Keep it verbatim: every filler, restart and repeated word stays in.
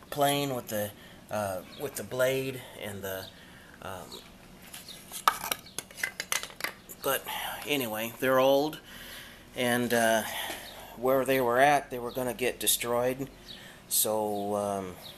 playing with the uh, with the blade and the. Um, but anyway, they're old, and uh, where they were at, they were going to get destroyed. So um,